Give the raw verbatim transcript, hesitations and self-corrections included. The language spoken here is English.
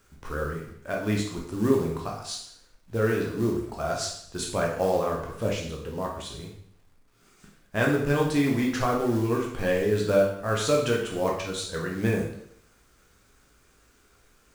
prairie, at least with the ruling class. There is a ruling class, despite all our professions of democracy. And the penalty we tribal rulers pay is that our subjects watch us every minute.